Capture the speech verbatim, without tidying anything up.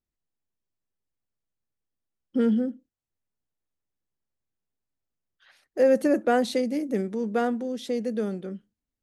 Hı hı. Evet evet, ben şeydeydim. Bu ben bu şeyde döndüm.